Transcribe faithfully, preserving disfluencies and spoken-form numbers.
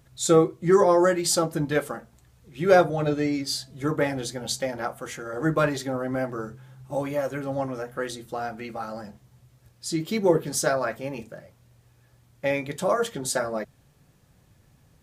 So you're already something different. If you have one of these, your band is going to stand out for sure. Everybody's going to remember, oh yeah, they're the one with that crazy flying V violin. See, a keyboard can sound like anything. And guitars can sound like